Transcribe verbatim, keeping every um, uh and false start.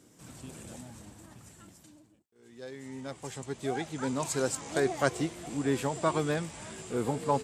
Il y a eu une approche un peu théorique et maintenant c'est l'aspect pratique où les gens par eux-mêmes vont planter.